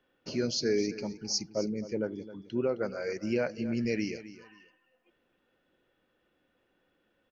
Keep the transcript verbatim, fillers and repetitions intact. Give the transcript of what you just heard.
En la región se dedican principalmente a la agricultura, ganadería y minería.